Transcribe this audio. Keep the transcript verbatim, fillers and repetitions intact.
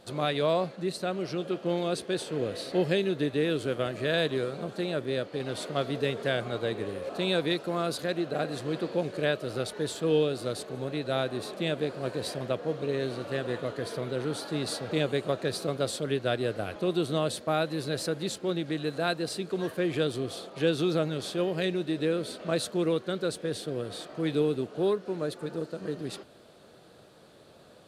maior de estarmos junto com as pessoas. O reino de Deus, o Evangelho, não tem a ver apenas com a vida interna da igreja. Tem a ver com as realidades muito concretas das pessoas, das comunidades. Tem a ver com a questão da pobreza, tem a ver com a questão da justiça, tem a ver com a questão da solidariedade. Todos nós, padres, nessa disponibilidade, assim como fez Jesus. Jesus anunciou o reino de Deus, mas curou tantas pessoas. Cuidou do corpo, mas cuidou também do espírito.